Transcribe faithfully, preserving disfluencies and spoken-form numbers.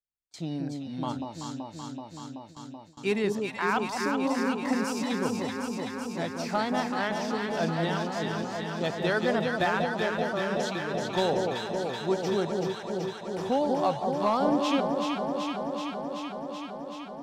months. It is absolutely conceivable that China actually announces that they're going to back their currency gold, which would pull a bunch of